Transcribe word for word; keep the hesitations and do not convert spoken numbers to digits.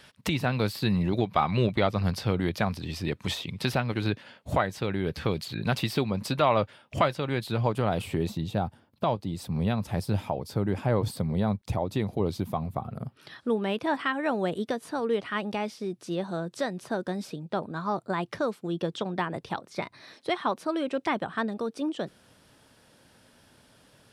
第三个是你如果把目标当成策略，这样子其实也不行。这三个就是坏策略的特质。那其实我们知道了坏策略之后，就来学习一下到底什么样才是好策略，还有什么样条件或者是方法呢？鲁梅特他认为一个策略它应该是结合政策跟行动，然后来克服一个重大的挑战。所以好策略就代表它能够精准